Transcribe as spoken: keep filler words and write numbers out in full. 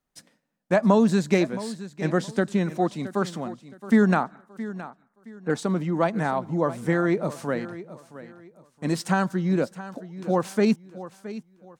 that Moses gave us in verses thirteen and fourteen. First one, fear not. Fear not. There are some of you right now who are very afraid. And it's time for you to pour faith